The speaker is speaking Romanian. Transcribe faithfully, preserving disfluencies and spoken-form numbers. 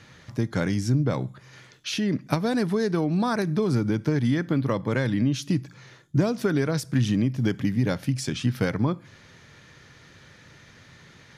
care îi zâmbeau. Și avea nevoie de o mare doză de tărie pentru a părea liniștit. De altfel era sprijinit de privirea fixă și fermă